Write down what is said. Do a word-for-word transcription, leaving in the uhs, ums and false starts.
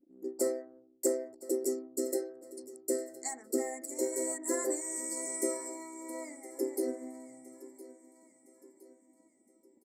and American honey.